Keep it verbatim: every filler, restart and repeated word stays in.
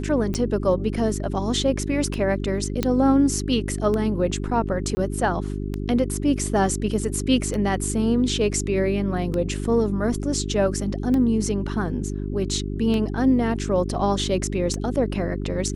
natural and typical because of all Shakespeare's characters, it alone speaks a language proper to itself. And it speaks thus because it speaks in that same Shakespearean language full of mirthless jokes and unamusing puns, which, being unnatural to all Shakespeare's other characters,